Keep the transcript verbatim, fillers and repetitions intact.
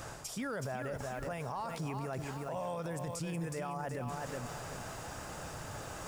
hear about hear it, about playing it. hockey, you'd be like, you'd be like, oh, there's the team that they all had to